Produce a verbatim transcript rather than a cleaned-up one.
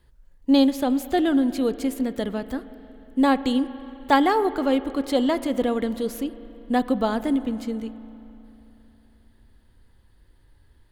నేను సంస్థలో నుంచి వచ్చేసిన తర్వాత నా టీం తలా ఒక వైపుకు చెల్లాచెదరవడం చూసి నాకు బాధనిపించింది.